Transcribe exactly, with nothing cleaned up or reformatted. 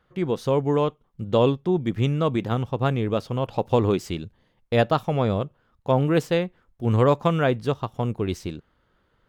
পৰৱৰ্তী বছৰবোৰত দলটো বিভিন্ন বিধানসভা নিৰ্বাচনত সফল হৈছিল, এটা সময়ত কংগ্ৰেছে পোন্ধৰখন ৰাজ্য শাসন কৰিছিল।